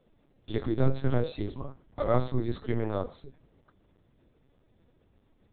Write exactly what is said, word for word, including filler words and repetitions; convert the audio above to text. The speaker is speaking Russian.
Ликвидация расизма, расовой дискриминации.